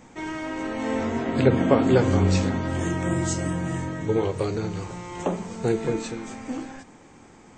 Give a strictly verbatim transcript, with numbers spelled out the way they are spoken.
Ilan pa? Ilan pa siya? nine point seven. Bumaba na, no? nine point seven.